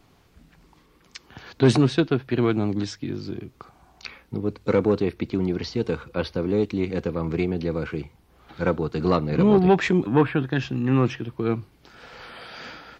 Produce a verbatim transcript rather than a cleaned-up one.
То есть, ну, все это в переводе на английский язык. Ну вот, работая в пяти университетах, оставляет ли это вам время для вашей работы, главной работы? Ну, в общем, в общем, это, конечно, немножечко такое